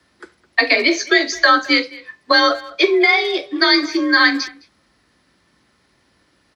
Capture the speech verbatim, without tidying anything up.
Okay, this group started, well, in May nineteen ninety.